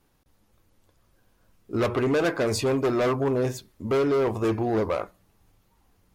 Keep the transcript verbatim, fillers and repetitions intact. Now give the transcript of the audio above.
La primera canción del álbum es "Belle of the Boulevard".